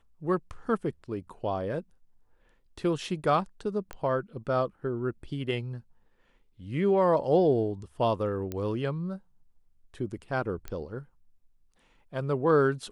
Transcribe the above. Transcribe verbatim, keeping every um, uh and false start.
were perfectly quiet, till she got to the part about her repeating, "You are old, Father William," to the caterpillar, and the words